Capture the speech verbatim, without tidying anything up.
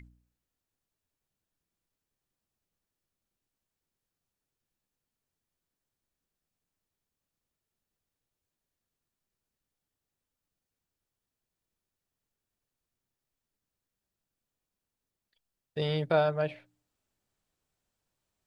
Sim, vai, mas